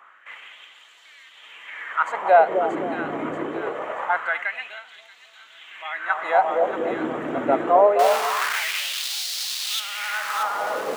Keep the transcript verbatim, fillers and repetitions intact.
Asik nggak? Asik nggak? Harga ikannya nggak banyak ya. Ada koin.